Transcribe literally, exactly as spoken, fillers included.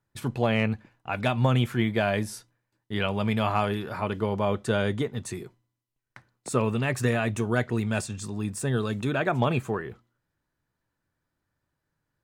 for playing. I've got money for you guys. You know, let me know how how to go about uh, getting it to you. So the next day, I directly messaged the lead singer, like, dude, I got money for you.